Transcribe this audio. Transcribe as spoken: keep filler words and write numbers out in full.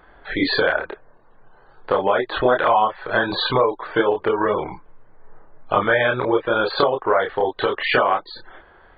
he said. The lights went off and smoke filled the room. A man with an assault rifle took shots,